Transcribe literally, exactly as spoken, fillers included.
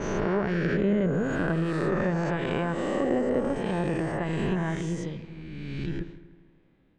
übernehmen können, weil er unser Erde ist ein Riese.